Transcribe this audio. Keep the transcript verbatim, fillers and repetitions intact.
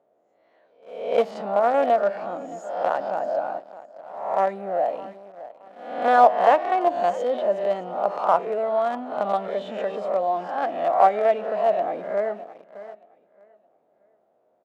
If tomorrow never comes, dot, dot, dot, are you ready? Now, that kind of message has been a popular one among Christian churches for a long time. You know, are you ready for heaven? Are you for